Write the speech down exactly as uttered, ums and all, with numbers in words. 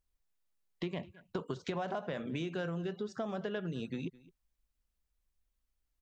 ठीक है, तो उसके बाद आप एमबीए करोगे तो उसका मतलब नहीं है, क्योंकि